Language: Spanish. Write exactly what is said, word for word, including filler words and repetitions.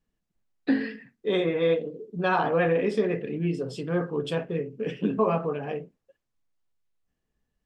Eh, nada, bueno, ese es el estribillo. Si no escuchaste, no va por ahí.